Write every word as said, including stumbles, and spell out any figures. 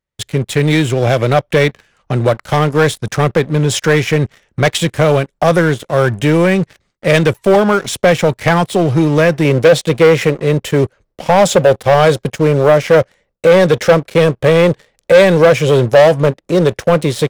continues. We'll have an update on what Congress, the Trump administration, Mexico, and others are doing. And the former special counsel who led the investigation into possible ties between Russia and the Trump campaign and Russia's involvement in the twenty sixteen